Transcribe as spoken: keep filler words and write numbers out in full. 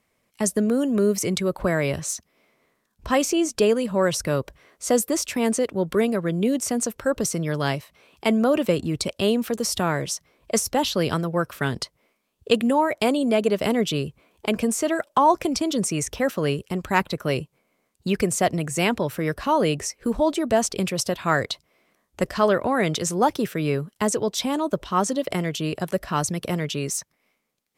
as the moon moves into Aquarius. Pisces' daily horoscope says this transit will bring a renewed sense of purpose in your life and motivate you to aim for the stars, especially on the work front. Ignore any negative energy and consider all contingencies carefully and practically. You can set an example for your colleagues who hold your best interest at heart. The color orange is lucky for you as it will channel the positive energy of the cosmic energies.